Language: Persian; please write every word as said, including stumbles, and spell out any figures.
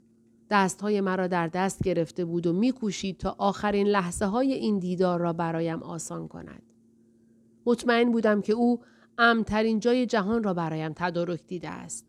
دستهای مرا در دست گرفته بود و می‌کوشید تا آخرین لحظه های این دیدار را برایم آسان کند. مطمئن بودم که او امن‌ترین جای جهان را برایم تدارک دیده است.